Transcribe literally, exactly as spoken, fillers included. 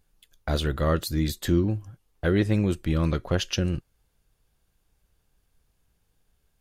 As regards these two, everything was beyond the question.